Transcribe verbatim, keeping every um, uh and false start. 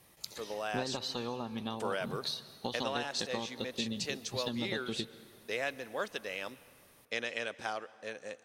Väljassa ei olemine avaneeks. Osa vette kaotati ning asemele tulid